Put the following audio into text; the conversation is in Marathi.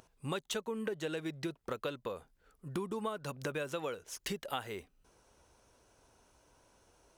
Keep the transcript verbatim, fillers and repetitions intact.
मच्छकुंड जलविद्युत प्रकल्प डुडुमा धबधब्याजवळ स्थित आहे.